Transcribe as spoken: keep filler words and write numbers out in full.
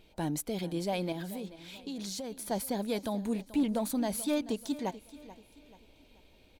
Pamster est déjà énervé. Il jette sa serviette en boule pile dans son assiette et quitte la...